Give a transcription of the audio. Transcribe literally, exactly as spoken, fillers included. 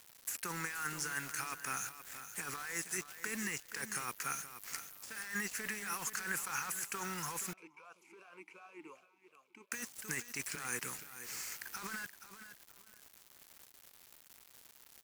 Haftung mehr an seinen Körper. Er weiß, ich bin nicht der Körper. So ähnlich für dich auch keine Verhaftung, hoffentlich für deine Kleidung. Du bist nicht die Kleidung. Aber natürlich